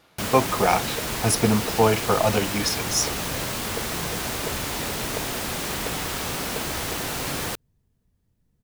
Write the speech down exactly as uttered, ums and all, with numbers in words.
Book graph has been employed for other uses.